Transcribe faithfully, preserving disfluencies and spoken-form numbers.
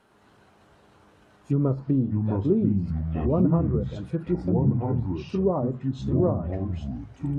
You must be you at must least be, one hundred fifty centimeters to right, to right.